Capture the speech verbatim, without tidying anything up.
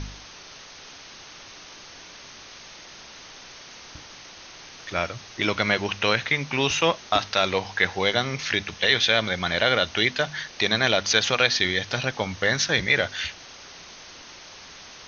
Claro. Y lo que me gustó es que incluso hasta los que juegan free to play, o sea, de manera gratuita, tienen el acceso a recibir estas recompensas y mira,